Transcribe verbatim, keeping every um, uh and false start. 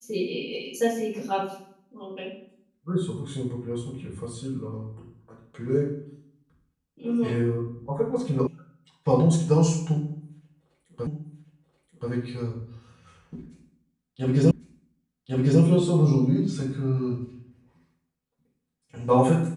C'est ça, c'est grave, en vrai. Oui, surtout que c'est une population qui est facile à manipuler. Et Mhm. euh, en fait, moi, ce qui me, pardon, ce qui me dérange surtout avec, euh, avec les, avec les influenceurs d'aujourd'hui, c'est que, bah, en fait,